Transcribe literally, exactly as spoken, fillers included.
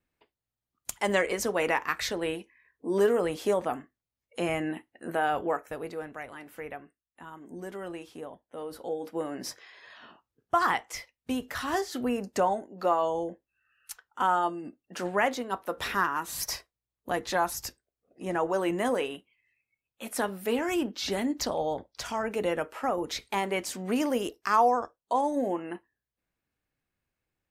And there is a way to actually literally heal them in the work that we do in Brightline Freedom. Um, literally heal those old wounds. But because we don't go um, dredging up the past, like just, you know, willy-nilly, it's a very gentle, targeted approach, and it's really our own